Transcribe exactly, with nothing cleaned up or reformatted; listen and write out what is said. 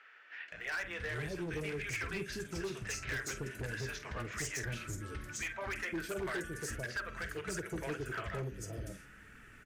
And the idea there is that any future leaks, the system will take care of it, and the system will run for years. Before we take this apart, let's have a quick look at the components and how it operates.